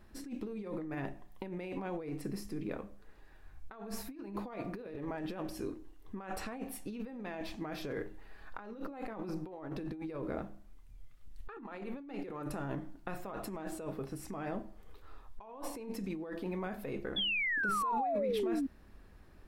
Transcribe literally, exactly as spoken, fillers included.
blue yoga mat and made my way to the studio. I was feeling quite good in my jumpsuit. My tights even matched my shirt. I looked like I was born to do yoga. I might even make it on time, I thought to myself with a smile. All seemed to be working in my favor. The subway reached my